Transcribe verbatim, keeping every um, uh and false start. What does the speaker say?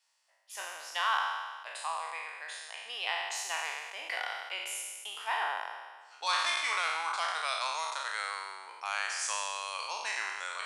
So who's not a taller, bigger person like me, I just never even think of. It's incredible. Well, I think you and I were talking about a long time ago, I saw, well, maybe it was like